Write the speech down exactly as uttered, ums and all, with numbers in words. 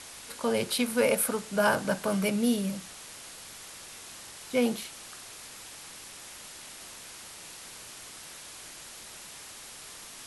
coletivo é fruto da, da pandemia? Gente,